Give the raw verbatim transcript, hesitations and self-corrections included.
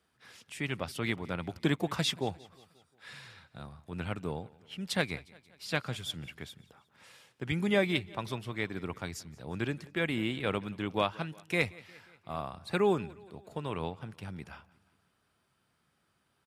추위를 맞서기보다는 목도리 꼭 하시고 어, 오늘 하루도 힘차게 시작하셨으면 좋겠습니다. 민군 이야기 방송 소개해드리도록 하겠습니다. 오늘은 특별히 여러분들과 함께 어, 새로운 또 코너로 함께 합니다.